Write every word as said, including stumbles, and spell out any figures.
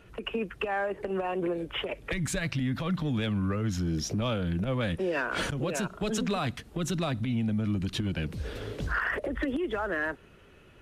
to keep Gareth and Randall in check. Exactly. You can't call them roses. No, no way. Yeah. What's yeah. it What's it like? What's it like being in the middle of the two of them? It's a huge honor.